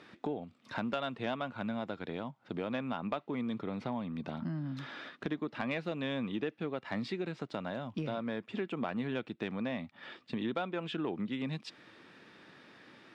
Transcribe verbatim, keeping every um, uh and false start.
있고 간단한 대화만 가능하다 그래요. 그래서 면회는 안 받고 있는 그런 상황입니다. 음. 그리고 당에서는 이 대표가 단식을 했었잖아요. 예. 그다음에 피를 좀 많이 흘렸기 때문에 지금 일반 병실로 옮기긴 했지.